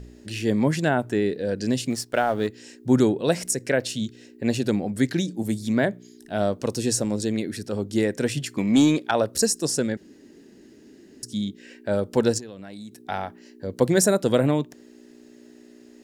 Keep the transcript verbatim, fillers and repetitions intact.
že možná ty dnešní zprávy budou lehce kratší, než je tomu obvyklý, uvidíme, protože samozřejmě už se toho děje trošičku míň, ale přesto se mi podařilo najít a pojďme se na to vrhnout.